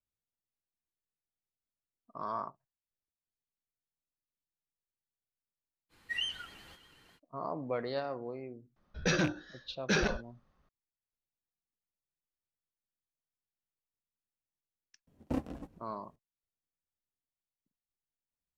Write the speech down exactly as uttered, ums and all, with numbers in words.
हाँ। हाँ बढ़िया, वही अच्छा प्लान है। हाँ।